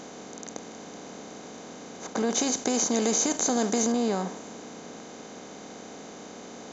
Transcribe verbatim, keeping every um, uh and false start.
включить песню лисицына без нее